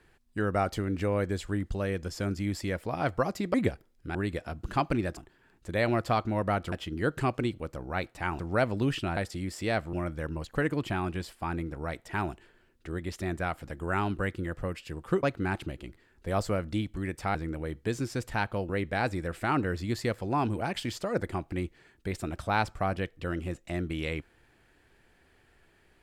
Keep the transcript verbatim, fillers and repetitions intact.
You're about to enjoy this replay of the Sons of U C F Live, brought to you by Riga, Riga, a company that's on. Today I want to talk more about matching your company with the right talent. To revolutionize to U C F, one of their most critical challenges, finding the right talent. Doriga stands out for the groundbreaking approach to recruit like matchmaking. They also have deep-rooted ties in the way businesses tackle. Ray Bazzi, their founder, is a U C F alum who actually started the company based on a class project during his M B A.